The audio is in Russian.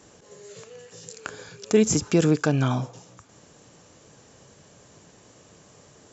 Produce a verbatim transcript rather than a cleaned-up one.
тридцать первый канал